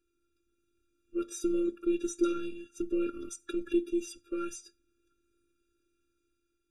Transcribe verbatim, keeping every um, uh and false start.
What's the world's greatest lie? The boy asked, completely surprised.